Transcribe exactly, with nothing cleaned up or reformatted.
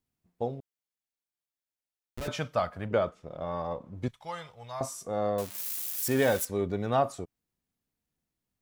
Значит так, ребят, биткоин у нас теряет свою доминацию.